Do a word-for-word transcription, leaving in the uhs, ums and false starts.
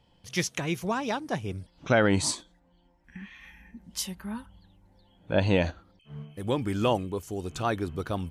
just gave way under him. Clarice. Chigra? They're here. It won't be long before the tigers become